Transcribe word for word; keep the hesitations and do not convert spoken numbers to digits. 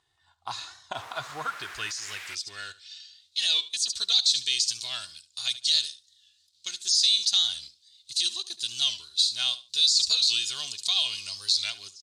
I've worked at places like this where, you know, it's a production-based environment. I get it. But at the same time, if you look at the numbers, now, supposedly they're only following numbers, and that was